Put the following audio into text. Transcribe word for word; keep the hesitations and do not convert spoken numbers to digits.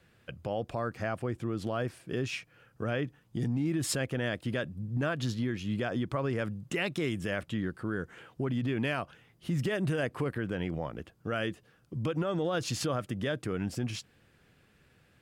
ballpark halfway through his life-ish, right? You need a second act. You got not just years, you got you probably have decades after your career. What do you do? Now, he's getting to that quicker than he wanted, right? But nonetheless, you still have to get to it, and it's interesting.